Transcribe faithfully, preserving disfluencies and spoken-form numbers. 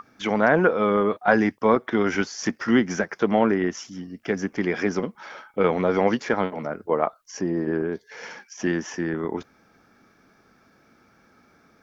journal. Euh, à l'époque, euh, je sais plus exactement les, si, quelles étaient les raisons. Euh, on avait envie de faire un journal. Voilà. C'est, c'est, c'est